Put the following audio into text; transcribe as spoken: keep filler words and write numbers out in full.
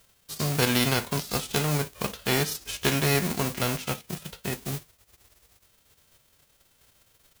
Berliner Kunstausstellung mit Porträts, Stillleben und Landschaften vertreten.